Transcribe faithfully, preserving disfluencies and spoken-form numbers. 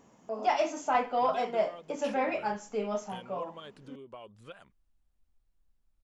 Yeah, it's a cycle, and that it's a very unstable cycle. And what am I to do about them?